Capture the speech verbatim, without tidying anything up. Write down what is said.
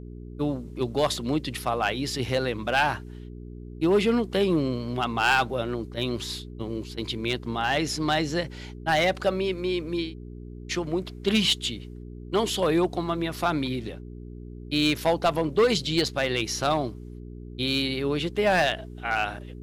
eu, eu gosto muito de falar isso e relembrar. E hoje eu não tenho uma mágoa, não tenho um, um sentimento mais, mas é, na época me, me, me deixou muito triste, não só eu como a minha família. E faltavam dois dias para a eleição, e hoje tem a, a